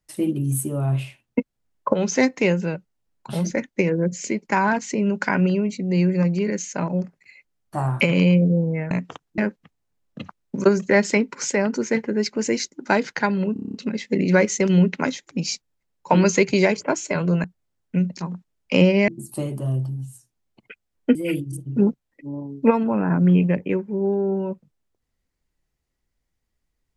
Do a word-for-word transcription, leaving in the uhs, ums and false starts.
feliz, eu acho. Com certeza, com certeza. Se tá assim no caminho de Deus, na direção, Tá. é, é, você é cem por cento certeza de que você vai ficar muito mais feliz, vai ser muito mais feliz. Como eu sei que já está sendo, né? Então, é, Verdade isso. Mas é isso. Vou- vamos lá, amiga. Eu vou